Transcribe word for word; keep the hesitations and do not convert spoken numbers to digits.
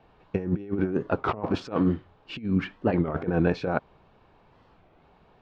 and be able to accomplish something huge like knocking down that shot.